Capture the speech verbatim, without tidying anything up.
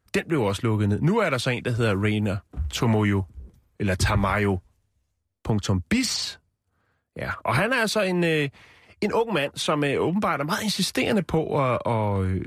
Den blev også lukket ned. Nu er der så en, der hedder Reina Tomoyo, eller Tamayo punktum biz. Ja, og han er altså en, øh, en ung mand, som øh, åbenbart er meget insisterende på at, at